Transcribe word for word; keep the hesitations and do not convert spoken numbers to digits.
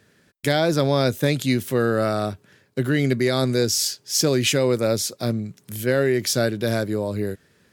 Guys, I want to thank you for uh, agreeing to be on this silly show with us. I'm very excited to have you all here.